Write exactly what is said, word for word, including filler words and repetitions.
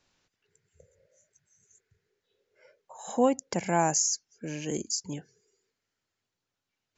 хоть раз в жизни